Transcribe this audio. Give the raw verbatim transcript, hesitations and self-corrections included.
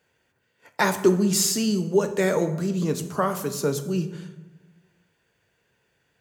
After we see what that obedience profits us, we